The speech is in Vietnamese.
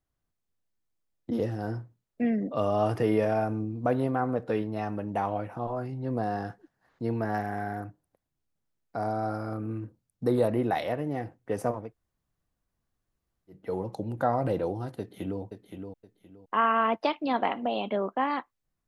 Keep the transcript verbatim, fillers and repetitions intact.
Vậy hả? Ừ. Ờ thì ờ, bao nhiêu mâm là tùy nhà mình đòi thôi, nhưng mà nhưng mà ờ, đi là đi lẻ đó nha, vậy sao mà phải, dịch vụ nó cũng có đầy đủ hết cho chị luôn, cho chị luôn, cho chị luôn. À, chắc nhờ bạn bè được á.